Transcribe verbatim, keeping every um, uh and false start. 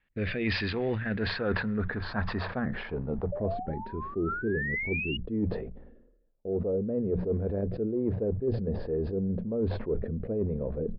Their faces all had a certain look of satisfaction at the prospect of fulfilling a public duty, although many of them had had to leave their businesses and most were complaining of it.